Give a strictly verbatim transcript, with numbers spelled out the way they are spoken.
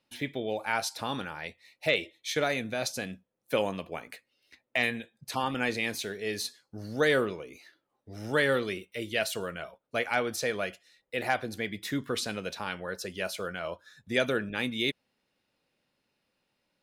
people will ask Tom and I, hey, should I invest in fill in the blank? And Tom and I's answer is rarely, rarely a yes or a no. Like I would say like it happens maybe two percent of the time where it's a yes or a no. The other ninety-eight